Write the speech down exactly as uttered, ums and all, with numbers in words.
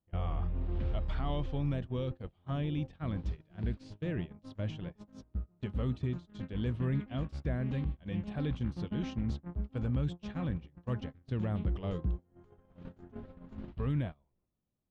are a powerful network of highly talented and experienced specialists devoted to delivering outstanding and intelligent solutions for the most challenging projects around the globe. Brunel.